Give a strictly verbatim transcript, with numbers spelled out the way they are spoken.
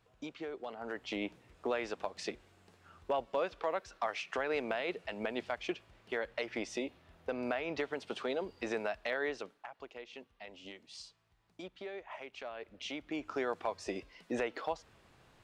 E P O one hundred G glaze epoxy. While both products are Australian made and manufactured here at A P C, the main difference between them is in the areas of application and use. E P O H I G P Clear Epoxy is a cost